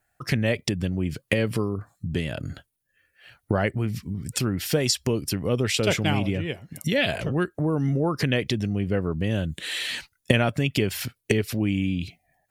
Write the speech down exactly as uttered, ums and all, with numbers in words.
connected than we've ever been. Right? We've through Facebook, through other social Technology, media. Yeah, yeah. yeah sure. we're we're more connected than we've ever been. And I think if if we